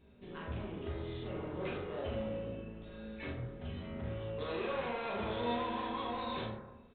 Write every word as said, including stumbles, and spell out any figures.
I can't say a word, but